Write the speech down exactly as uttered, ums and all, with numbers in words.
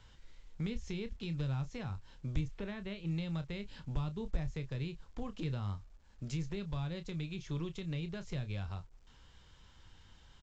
में सेहत केंद्र आसेआ बिस्तरै दे इन्ने मते बाद्धू पैसे करी भुड़के दा आं जिसदे बारे च मिगी शुरू च नेईं दस्सेआ गेआ हा